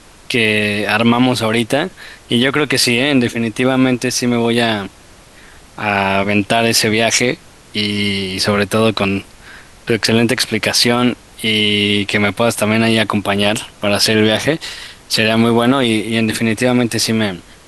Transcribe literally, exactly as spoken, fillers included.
que armamos ahorita. Y yo creo que sí, ¿eh? Definitivamente sí me voy a, a aventar ese viaje y sobre todo con tu excelente explicación y que me puedas también ahí acompañar para hacer el viaje. Sería muy bueno y, y en definitivamente sí me,